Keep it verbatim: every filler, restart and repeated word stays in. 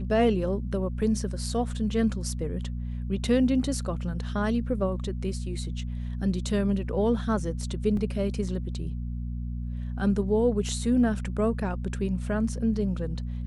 Balliol, though a prince of a soft and gentle spirit, returned into Scotland highly provoked at this usage, and determined at all hazards to vindicate his liberty. And the war which soon after broke out between France and England